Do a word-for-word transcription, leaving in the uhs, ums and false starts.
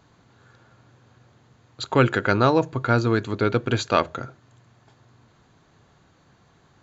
сколько каналов показывает вот эта приставка